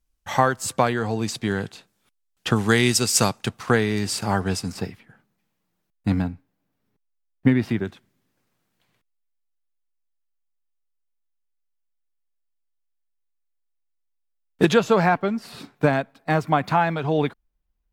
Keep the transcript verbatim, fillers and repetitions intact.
hearts by your Holy Spirit to raise us up to praise our risen Savior. Amen. You may be seated. It just so happens that as my time at Holy